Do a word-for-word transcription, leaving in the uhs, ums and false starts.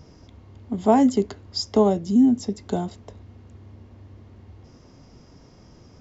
вадик сто одиннадцать гафт